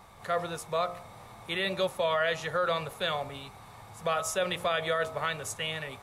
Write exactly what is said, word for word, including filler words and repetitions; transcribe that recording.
cover this buck. He didn't go far, as you heard on the film. He was about seventy-five yards behind the stand, and he